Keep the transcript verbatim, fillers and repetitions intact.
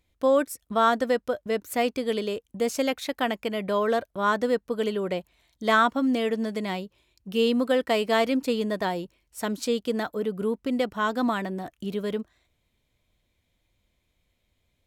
pods വാതുവെപ്പ് വെബ്സൈറ്റുകളിലെ ദശലക്ഷക്കണക്കിന് dollar വാതുവെപ്പുകളിലൂടെ ലാഭം നേടുന്നതിനായി ഗെയിമുകൾ കൈകാര്യം ചെയ്യുന്നതായി സംശയിക്കുന്ന ഒരു ഗ്രൂപ്പിന്റെ ഭാഗമാണെന്ന് ഇരുവരും